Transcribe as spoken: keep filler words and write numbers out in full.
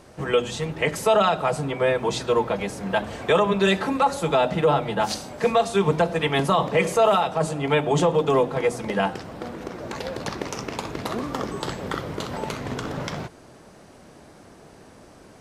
불러주신 백설아 가수님을 모시도록 하겠습니다. 여러분들의 큰 박수가 필요합니다. 큰 박수 부탁드리면서 백설아 가수님을 모셔보도록 하겠습니다.